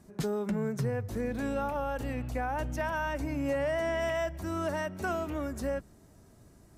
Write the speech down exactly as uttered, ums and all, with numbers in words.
तो मुझे फिर और क्या चाहिए, तू है तो मुझे